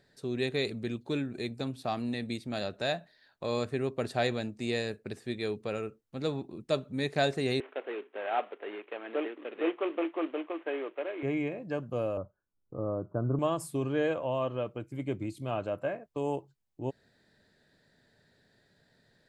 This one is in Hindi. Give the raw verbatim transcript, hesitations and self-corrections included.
सूर्य के बिल्कुल एकदम सामने बीच में आ जाता है, और फिर वो परछाई बनती है पृथ्वी के ऊपर। और मतलब तब मेरे ख्याल से यही इसका सही उत्तर है। आप बताइए क्या मैंने सही उत्तर दिया? बिल्कुल बिल्कुल बिल्कुल सही उत्तर है, यही है। जब अ, अ, चंद्रमा सूर्य और पृथ्वी के बीच में आ जाता है तो वो